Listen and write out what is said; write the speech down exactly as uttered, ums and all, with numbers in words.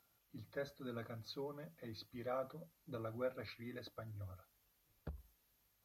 Il testo della canzone è ispirato dalla guerra civile spagnola.